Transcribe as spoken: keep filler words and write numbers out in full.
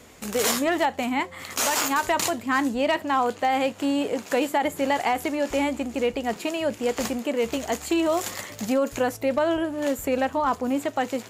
मिल जाते हैं। बट यहाँ पे आपको ध्यान ये रखना होता है कि कई सारे सेलर ऐसे भी होते हैं जिनकी रेटिंग अच्छी नहीं होती है, तो जिनकी रेटिंग अच्छी हो, जो ट्रस्टेबल सेलर हो, आप उन्हीं से परचेज